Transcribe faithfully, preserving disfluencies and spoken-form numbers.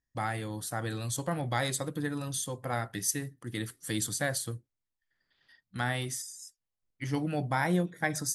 Mobile, sabe? Ele lançou pra mobile e só depois ele lançou pra P C, porque ele fez sucesso. Mas jogo mobile que faz